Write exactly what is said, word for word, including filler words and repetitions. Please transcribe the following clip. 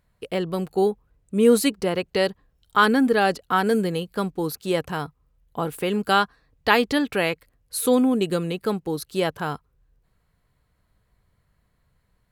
Album کو music director آنند راج آنند نے compose کیا تھا اور فلم کا ٹائٹل ٹریک سونو نگم نے کمپوز کیا تھا۔